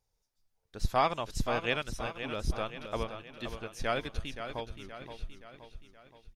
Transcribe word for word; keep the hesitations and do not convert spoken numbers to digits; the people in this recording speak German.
Das Fahren auf zwei Rädern ist ein cooler Stunt, aber mit Differentialgetriebe kaum möglich.